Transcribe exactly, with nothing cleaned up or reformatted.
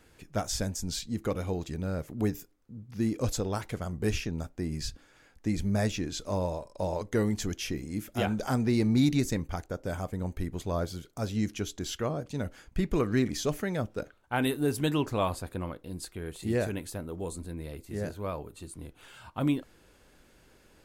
that sentence, you've got to hold your nerve, with the utter lack of ambition that these these measures are are going to achieve, and yeah. and the immediate impact that they're having on people's lives, as, as you've just described. You know, people are really suffering out there. And it, there's middle class economic insecurity yeah. to an extent that wasn't in the eighties yeah. as well, which is new. I mean,